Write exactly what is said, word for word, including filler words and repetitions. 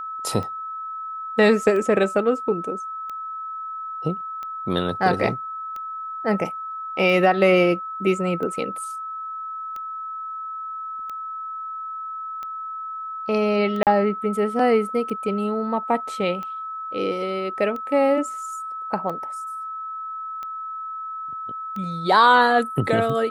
Sí, Se, se, se restan los puntos. sí, menos Ah, Ok, trescientos. ok. Eh, dale Disney doscientos. Eh, la de princesa de Disney que tiene un mapache. Eh, creo que es Pocahontas. Yes, girl.